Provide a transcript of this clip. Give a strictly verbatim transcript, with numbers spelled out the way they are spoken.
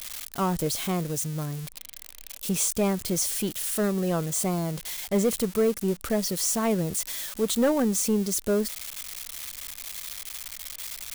Arthur's hand was in mine. He stamped his feet firmly on the sand, as if to break the oppressive silence, which no one seemed disposed.